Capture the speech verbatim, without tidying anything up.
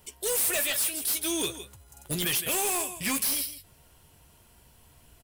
Ouf, la version de Kidou. On imagine... Oh, Yogi.